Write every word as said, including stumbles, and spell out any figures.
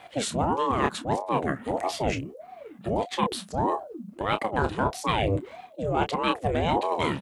His wielding axe with vigor and precision, and the chips flew. But I could not help saying, "You ought to make the man do that."